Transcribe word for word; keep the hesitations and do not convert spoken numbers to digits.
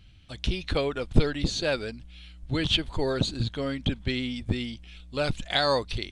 a key code of thirty-seven, which of course is going to be the left arrow key.